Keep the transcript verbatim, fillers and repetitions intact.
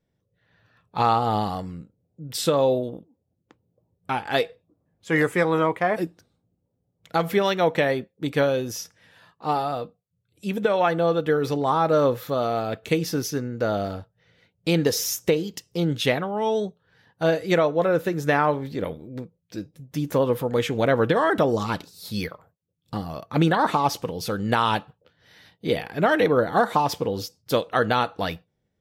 Um, so I, I so you're feeling okay? I, I'm feeling okay because, uh, even though I know that there's a lot of, uh, cases in the, in the state in general, uh, you know, one of the things now, you know, the detailed information, whatever, there aren't a lot here. Uh, I mean, our hospitals are not, yeah, in our neighborhood, our hospitals don't, are not like